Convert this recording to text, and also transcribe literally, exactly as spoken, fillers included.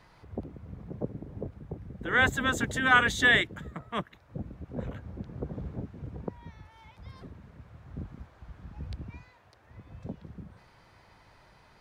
The rest of us are too out of shape.